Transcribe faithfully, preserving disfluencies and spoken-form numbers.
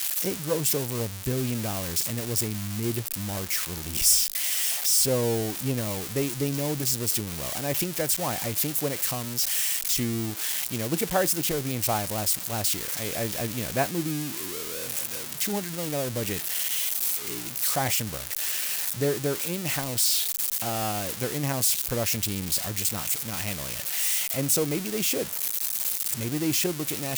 it grossed over a billion dollars, and it was a mid-March release. So, you know, they, they know this is what's doing well. And I think that's why. I think when it comes to, you know, look at Pirates of the Caribbean five last last year. I, I, I you know, that movie, uh, two hundred million dollars budget, crashed and burned. Their, their in-house, uh, their in-house production teams are just not, not handling it. And so maybe they should. Maybe they should look at National